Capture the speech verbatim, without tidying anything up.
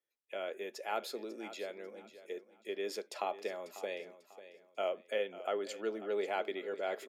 Uh, it's absolutely it's genuine. Absolutely it, it is a top-down, top-down thing. thing. Um, and I was really, really happy to hear back